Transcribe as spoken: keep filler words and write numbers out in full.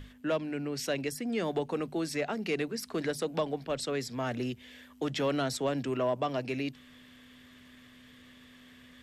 lwamnunusa ngesinyobo khona ukuze angene kwisikhundla sokuba ngumphathiswa wezimali. uJonas Wandula wabanga ngelithi